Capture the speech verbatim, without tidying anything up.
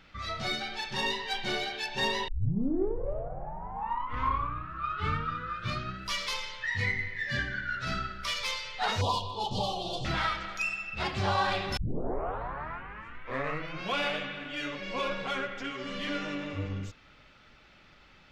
And when you put her to use,